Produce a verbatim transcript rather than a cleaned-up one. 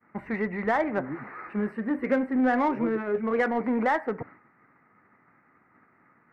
sujet du live, je me suis dit, c'est comme si maintenant je me, je me regarde dans une glace pour